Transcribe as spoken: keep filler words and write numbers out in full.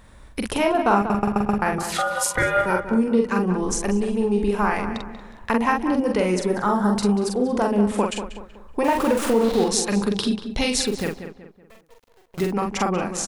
It came about about wounded animals and leaving me behind, and happened in the days when our hunting was all done on foot, when I could afford a horse and could keep pace with him. He did not trouble us.